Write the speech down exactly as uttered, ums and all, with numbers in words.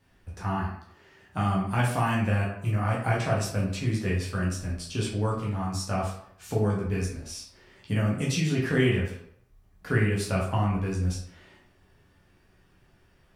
the time. Um, I find that, you know, I, I try to spend Tuesdays, for instance, just working on stuff for the business. You know, it's usually creative, creative stuff on the business.